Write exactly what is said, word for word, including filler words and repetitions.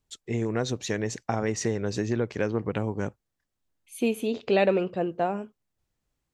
eh, unas opciones A B C. No sé si lo quieras volver a jugar. Sí, sí, claro, me encanta.